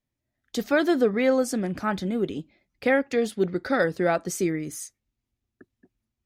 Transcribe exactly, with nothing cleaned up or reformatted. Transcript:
To further the realism and continuity, characters would recur throughout the series.